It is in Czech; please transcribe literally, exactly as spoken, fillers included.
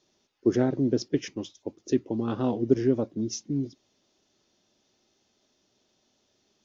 Požární bezpečnost v obci pomáhá udržovat místní